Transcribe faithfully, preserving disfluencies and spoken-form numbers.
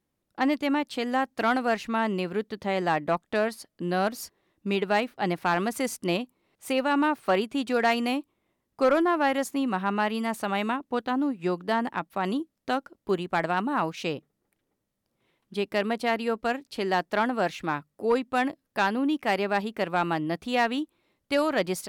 અને તેમાં છેલ્લા ત્રણ વર્ષમાં નિવૃત્ત થયેલા ડૉક્ટર્સ, નર્સ, મિડવાઇફ અને ફાર્માસિસ્ટને સેવામાં ફરીથી જોડાઈને કોરોના વાયરસની મહામારીના સમયમાં પોતાનું યોગદાન આપવાની તક પૂરી પાડવામાં આવશે. જે કર્મચારીઓ પર છેલ્લા ત્રણ વર્ષમાં કોઈ પણ કાનૂની કાર્યવાહી કરવામાં નથી આવી તેઓ રજિસ્ટર